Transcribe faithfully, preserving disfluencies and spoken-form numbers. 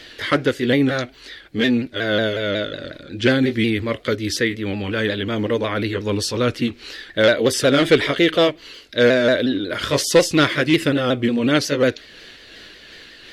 تحدث إلينا من جانب مرقد سيدي ومولاي الإمام الرضا عليه أفضل الصلاة والسلام. في الحقيقة خصصنا حديثنا بمناسبة